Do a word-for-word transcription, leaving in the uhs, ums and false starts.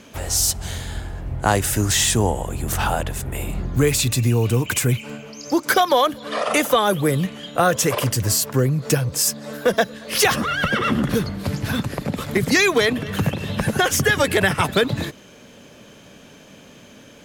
I feel sure you've heard of me. Race you to the old oak tree? Well, come on. If I win, I'll take you to the spring dance. If you win, that's never going to happen.